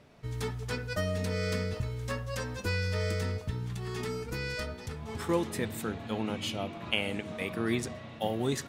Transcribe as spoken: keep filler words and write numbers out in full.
Pro tip for donut shop and bakeries, always